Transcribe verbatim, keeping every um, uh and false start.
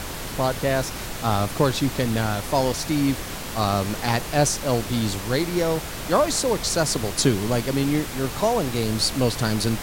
podcast. Uh, of course, you can uh, follow Steve um, at S L B's Radio. You're always so accessible, too. Like, I mean, you're, you're calling games most times, and